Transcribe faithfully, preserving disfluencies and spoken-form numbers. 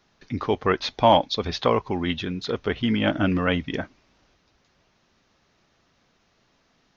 incorporates parts of historical regions of Bohemia and Moravia.